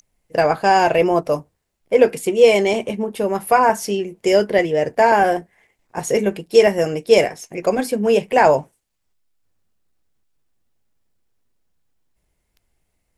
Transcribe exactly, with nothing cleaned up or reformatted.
trabajar remoto. Es lo que se viene, es mucho más fácil, te da otra libertad, haces lo que quieras de donde quieras. El comercio es muy esclavo.